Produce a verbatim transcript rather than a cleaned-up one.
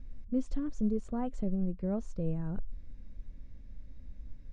Miss Thompson dislikes having the girls stay out.